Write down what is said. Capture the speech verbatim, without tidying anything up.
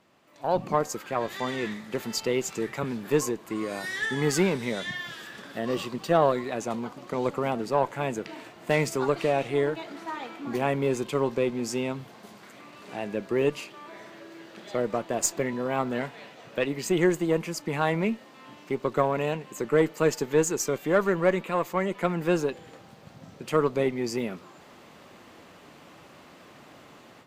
all parts of California and different states to come and visit the, uh, the museum here. And as you can tell, as I'm going to look around, there's all kinds of things to look at here. Behind me is the Turtle Bay Museum and the bridge. Sorry about that spinning around there. But you can see here's the entrance behind me. People going in. It's a great place to visit. So if you're ever in Redding, California, come and visit the Turtle Bay Museum.